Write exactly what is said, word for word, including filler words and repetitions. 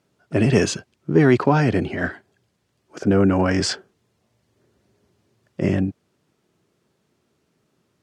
And it is very quiet in here, with no noise. And